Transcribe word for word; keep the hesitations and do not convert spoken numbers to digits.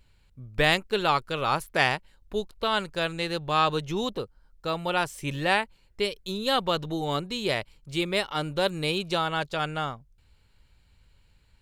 Bank लाकर आस्तै भुगतान करने दे बावजूद कमरा सि'ल्ला ऐ ते इ'यां बदबू औंदी ऐ जे में अंदर नेईं जाना चाह्न्नां।